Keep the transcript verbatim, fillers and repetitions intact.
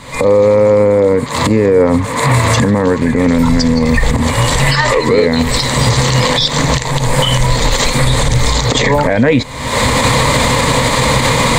Uh, yeah. I'm not really doing anything anyway. So, yeah. I know you